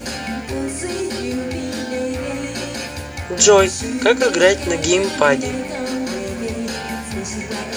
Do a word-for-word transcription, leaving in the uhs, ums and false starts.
джой как играть на геймпаде